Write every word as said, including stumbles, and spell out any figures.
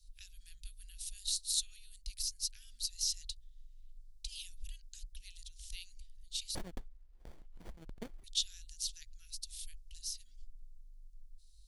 I remember when I first saw you in Dixon's arms, I said, "Dear, what an ugly little thing," and she said, "A child that's like Master Fred, bless him."